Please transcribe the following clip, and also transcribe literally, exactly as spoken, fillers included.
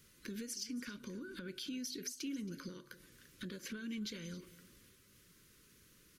The visiting couple are accused of stealing the clock and are thrown in jail.